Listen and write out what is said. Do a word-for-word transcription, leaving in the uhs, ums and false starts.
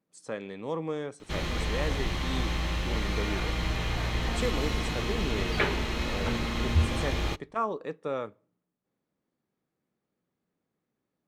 социальные нормы, социальные связи и уровень доверия. Вообще, в моем представлении, социальный капитал – это